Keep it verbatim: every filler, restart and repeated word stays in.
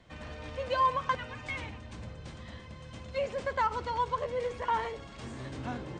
Hindi ako makalabas eh! Please, natatakot ako. Pakibilisan! Ha?